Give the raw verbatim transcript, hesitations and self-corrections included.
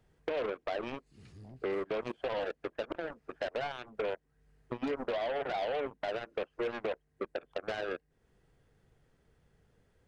todo el país, uh-huh. eh, lo hizo especialmente cerrando, pidiendo ahora, hoy, pagando sueldos de personal